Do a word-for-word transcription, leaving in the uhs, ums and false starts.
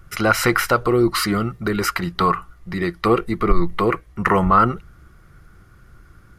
Es la sexta producción del escritor, director y productor Roman